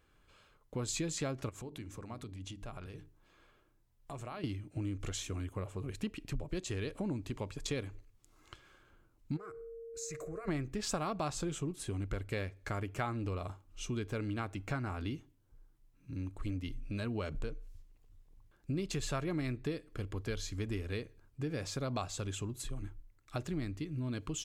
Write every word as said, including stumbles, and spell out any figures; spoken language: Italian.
qualsiasi altra foto in formato digitale, avrai un'impressione di quella foto, ti, ti può piacere o non ti può piacere, ma sicuramente sarà a bassa risoluzione, perché caricandola su determinati canali, quindi nel web, necessariamente per potersi vedere deve essere a bassa risoluzione, altrimenti non è possibile